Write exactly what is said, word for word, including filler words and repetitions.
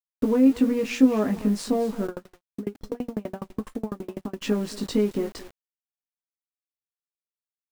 The way to reassure and console her lay plainly enough before me if I chose to take it.